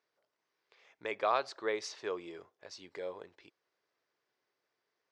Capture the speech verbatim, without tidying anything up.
May God's grace fill you as you go in peace.